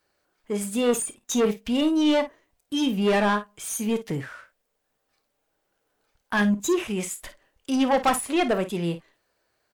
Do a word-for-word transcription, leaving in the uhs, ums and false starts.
Здесь терпение и вера святых. Антихрист и его последователи